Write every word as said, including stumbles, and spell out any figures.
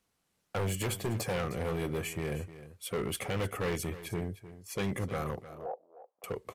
I was just in town earlier this year, so it was kinda crazy to think about what took